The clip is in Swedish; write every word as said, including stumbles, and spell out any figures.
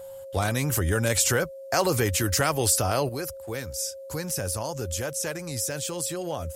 Planning for your next trip? Elevate your travel style with Quince. Quince has all the jet-setting essentials you'll want